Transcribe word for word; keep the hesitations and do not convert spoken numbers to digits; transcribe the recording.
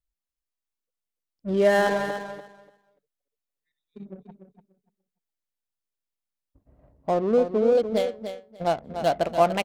Iya. Oh, lu sulit ya, nggak nggak terkonek